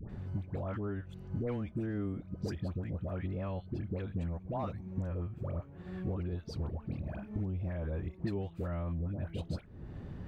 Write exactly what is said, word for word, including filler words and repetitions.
While we're going through basically I D L to get a general plotting of uh, what it is we're looking at. We had a tool from the National